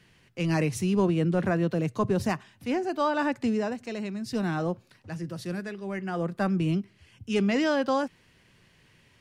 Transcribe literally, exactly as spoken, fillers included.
en Arecibo viendo el radiotelescopio. O sea, fíjense todas las actividades que les he mencionado, las situaciones del gobernador también, y en medio de todo